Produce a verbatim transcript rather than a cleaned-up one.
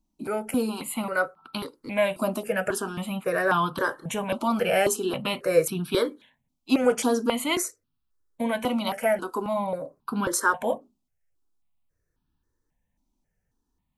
Digo que si una, eh, me doy cuenta que una persona es infiel a la otra, yo me pondría a decirle, vete, es infiel. Y muchas veces uno termina quedando como, como el sapo.